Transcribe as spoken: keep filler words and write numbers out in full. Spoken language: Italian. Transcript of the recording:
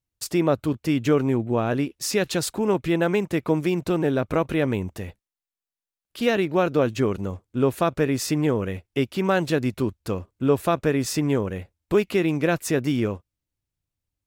Stima tutti i giorni uguali, sia ciascuno pienamente convinto nella propria mente. Chi ha riguardo al giorno, lo fa per il Signore, e chi mangia di tutto, lo fa per il Signore, poiché ringrazia Dio.